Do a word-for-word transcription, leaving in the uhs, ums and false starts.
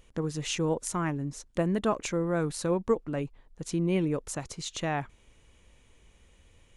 There was a short silence. Then the doctor arose so abruptly that he nearly upset his chair.